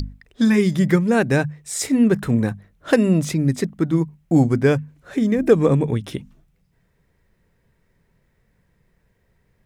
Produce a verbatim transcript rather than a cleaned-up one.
ꯂꯩꯒꯤ ꯒꯝꯂꯥꯗ ꯁꯤꯟꯕ ꯊꯨꯡꯅ ꯍꯟꯁꯤꯡꯅ ꯆꯠꯄꯗꯨ ꯎꯕꯗ ꯍꯩꯅꯗꯕ ꯑꯃ ꯑꯣꯏꯈꯤ꯫